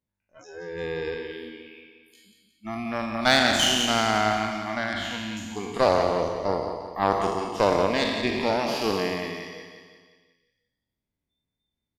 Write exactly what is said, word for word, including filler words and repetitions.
eh, non, non, è nessuna, non è nessun controllo o autocontrollo né dei consoli